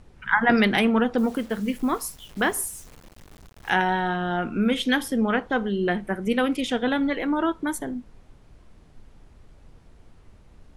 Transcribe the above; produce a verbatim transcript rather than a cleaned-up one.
اعلى من اي مرتب ممكن تاخديه في مصر، بس آه مش نفس المرتب اللي هتاخديه لو انتي شغاله من الامارات مثلا.